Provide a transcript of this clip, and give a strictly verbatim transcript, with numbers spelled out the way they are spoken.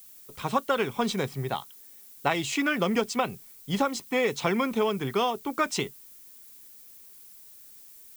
다섯 달을 헌신했습니다. 나이 쉰을 넘겼지만 이십, 삼십 대의 젊은 대원들과 똑같이